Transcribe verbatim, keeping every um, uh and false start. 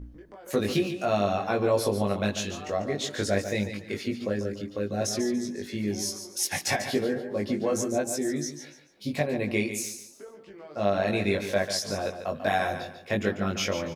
For the Heat, uh, I would also want to mention Dragic because I think if he plays like he played last series, if he is spectacular like he was in that series, he kind of negates uh, any of the effects that a bad Kendrick Nunn showing